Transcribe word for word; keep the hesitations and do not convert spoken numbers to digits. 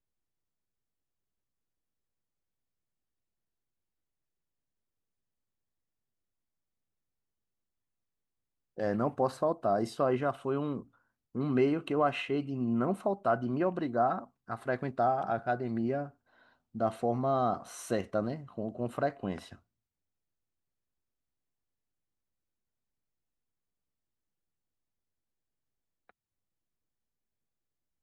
É, não posso faltar. Isso aí já foi um, um meio que eu achei de não faltar, de me obrigar a frequentar a academia da forma certa, né? Com, com frequência.